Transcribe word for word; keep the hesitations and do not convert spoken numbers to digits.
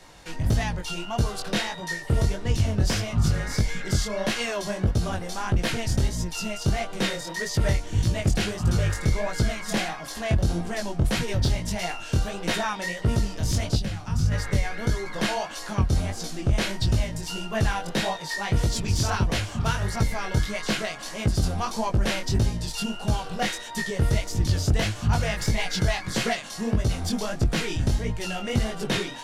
and fabricate, my words collaborate, formulate in a sentence. It's all ill when the blunt in my defense, this intense mechanism. Respect next to wisdom makes the gods mental. A flammable, grammable, feel gentile. Reigning dominant, leave me essential. I sense down the road the heart comprehensively. Energy enters me when I depart. It's like sweet sorrow. Models I follow catch wreck. Answers to my comprehension be just too complex to get vexed and just step. I rather snatch rappers rap, ruminant to a degree, breaking them in a debris.